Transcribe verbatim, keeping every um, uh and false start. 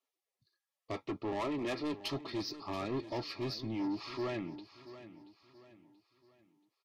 But the boy never took his eye off his new friend.